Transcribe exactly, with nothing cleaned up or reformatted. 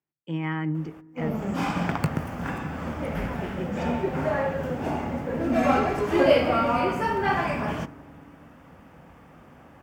And as